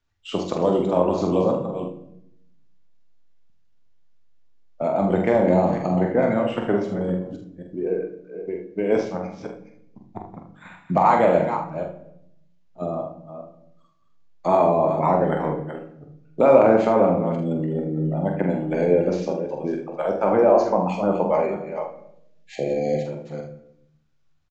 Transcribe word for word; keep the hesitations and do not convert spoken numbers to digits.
شفت الراجل بتاع الرز بلبن؟ آه، امريكاني اه امريكاني اه مش فاكر اسمه ايه. ب- ب- باسمك. بعجله. اه اه اه العجله كده بتكلم. لا لا، هي فعلا من ال- من الاماكن اللي هي لسه بطبيعتها، وهي اصلا محميه طبيعيه هي في في في